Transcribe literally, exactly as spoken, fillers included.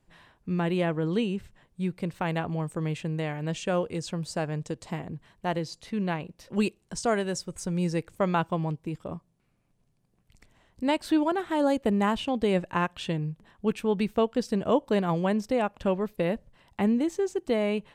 Maria Relief, you can find out more information there. And the show is from seven to ten. That is tonight. We started this with some music from Maco Montijo. Next, we want to highlight the National Day of Action, which will be focused in Oakland on Wednesday, October fifth. And this is a day